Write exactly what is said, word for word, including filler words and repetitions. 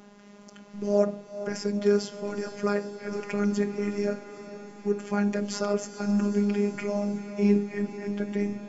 Board passengers for your flight at the transit area would find themselves unknowingly drawn in and entertained